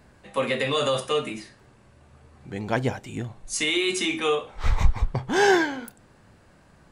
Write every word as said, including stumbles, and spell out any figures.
Porque tengo dos totis. Venga ya, tío. Sí, chico.